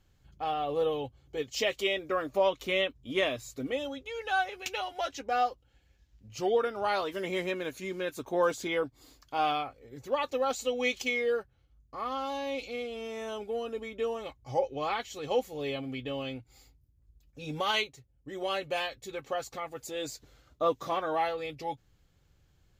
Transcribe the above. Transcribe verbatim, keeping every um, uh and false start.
a uh, little bit of check-in during fall camp. Yes, the man we do not even know much about, Jordan Riley. You're going to hear him in a few minutes, of course, here. Uh, throughout the rest of the week here, I am going to be doing, well, actually, hopefully, I'm going to be doing, you might rewind back to the press conferences of Connor Riley and Joe